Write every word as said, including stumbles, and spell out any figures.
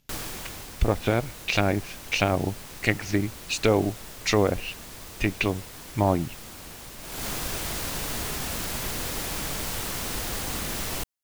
Prother, llaeth, llaw, cegddi, stow, troell, teitl, moi.